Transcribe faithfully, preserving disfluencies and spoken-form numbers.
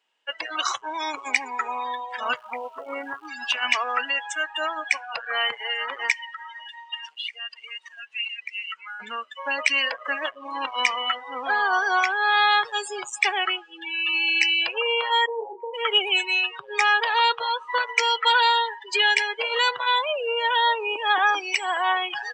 دل خون ببینم جمال تو دوباره شبیه طبیبی منو بدی درمان عزیز ترینی یاری برینی مرا با خود ببر جان و دل من